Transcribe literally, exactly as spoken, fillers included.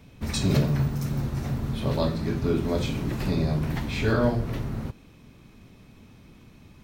ten. So I'd like to get through as much as we can. Cheryl?